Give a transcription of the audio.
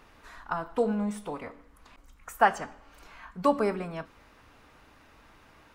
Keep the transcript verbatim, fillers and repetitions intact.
а, томную историю. Кстати, до появления